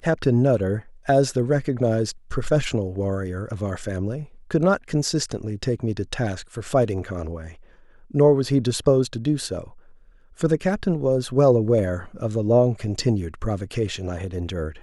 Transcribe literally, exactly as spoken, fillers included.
Captain Nutter, as the recognized professional warrior of our family, could not consistently take me to task for fighting Conway, nor was he disposed to do so, for the captain was well aware of the long-continued provocation I had endured.